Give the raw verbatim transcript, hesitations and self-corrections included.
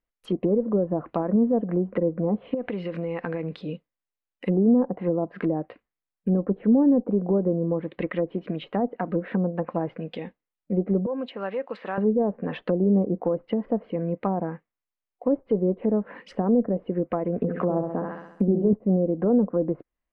Теперь в глазах парня зажглись дразнящие призывные огоньки. Лина отвела взгляд. Но почему она три года не может прекратить мечтать о бывшем однокласснике? Ведь любому человеку сразу ясно, что Лина и Костя совсем не пара. Костя Вечеров – самый красивый парень из класса, единственный ребенок в обеспечении.